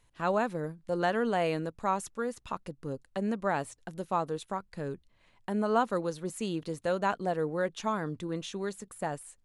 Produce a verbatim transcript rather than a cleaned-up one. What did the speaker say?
However, the letter lay in the prosperous pocketbook in the breast of the father's frock coat, and the lover was received as though that letter were a charm to ensure success.